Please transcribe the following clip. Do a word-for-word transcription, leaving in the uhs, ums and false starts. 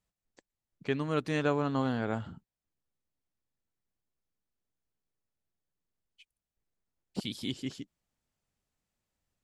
¿Qué número tiene la bola negra?